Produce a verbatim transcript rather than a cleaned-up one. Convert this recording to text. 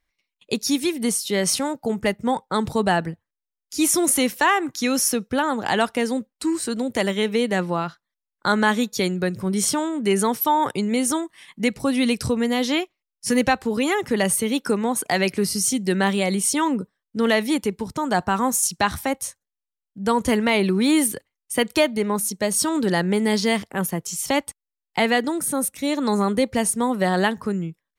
et qui vivent des situations complètement improbables. Qui sont ces femmes qui osent se plaindre alors qu'elles ont tout ce dont elles rêvaient d'avoir ? Un mari qui a une bonne condition, des enfants, une maison, des produits électroménagers ? Ce n'est pas pour rien que la série commence avec le suicide de Mary-Alice Young, dont la vie était pourtant d'apparence si parfaite. Dans Thelma et Louise, cette quête d'émancipation de la ménagère insatisfaite, elle va donc s'inscrire dans un déplacement vers l'inconnu,